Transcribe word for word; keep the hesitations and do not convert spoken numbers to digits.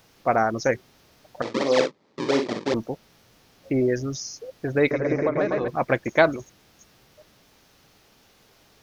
para, no sé, dedicar tiempo. Y eso es, es dedicar tiempo al método, a practicarlo.